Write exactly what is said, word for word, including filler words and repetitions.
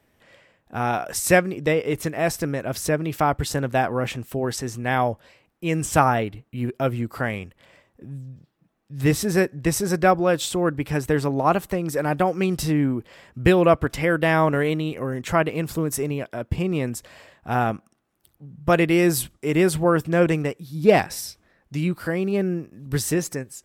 Uh, seventy. They, it's an estimate of seventy-five percent of that Russian force is now inside you, of Ukraine. This is a this is a double-edged sword because there's a lot of things, and I don't mean to build up or tear down or any or try to influence any opinions, um, but it is it is worth noting that yes, the Ukrainian resistance